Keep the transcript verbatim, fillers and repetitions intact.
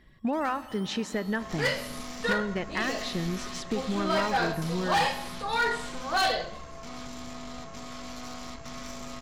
More often she said nothing, knowing that actions speak more loudly than words.